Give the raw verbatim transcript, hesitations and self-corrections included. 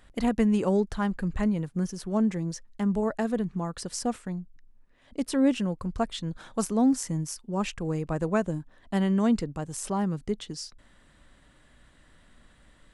It had been the old-time companion of Mlis's wanderings and bore evident marks of suffering. Its original complexion was long since washed away by the weather and anointed by the slime of ditches.